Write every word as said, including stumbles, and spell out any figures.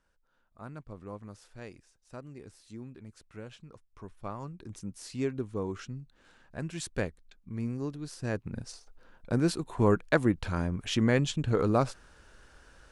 Anna Pavlovna's face suddenly assumed an expression of profound and sincere devotion and respect mingled with sadness, and this occurred every time she mentioned her illustrious